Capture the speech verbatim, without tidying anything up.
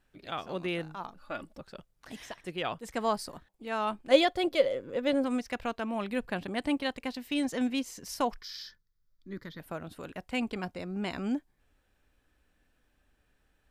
Liksom. Ja, och det är ja. skönt också. Exakt, tycker jag. Det ska vara så. Ja. Nej, jag tänker, jag vet inte om vi ska prata målgrupp kanske, men jag tänker att det kanske finns en viss sorts, nu kanske jag är fördomsfull, jag tänker mig att det är män